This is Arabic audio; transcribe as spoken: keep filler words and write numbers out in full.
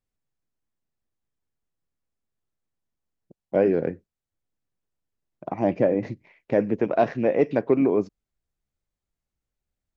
ايوه ايوه. احنا كا- كانت بتبقى خناقتنا كل